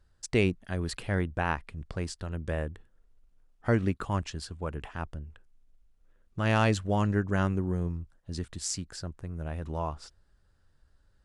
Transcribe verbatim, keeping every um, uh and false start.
state, I was carried back and placed on a bed, hardly conscious of what had happened. My eyes wandered round the room as if to seek something that I had lost.